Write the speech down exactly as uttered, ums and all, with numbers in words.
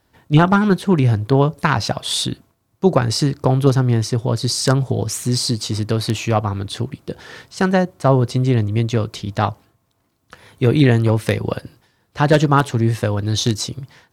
你要帮他们处理很多大小事，不管是工作上面的事或是生活私事，其实都是需要帮他们处理的。像在找我经纪人里面就有提到，有艺人有绯闻，他就要去帮他处理绯闻的事情，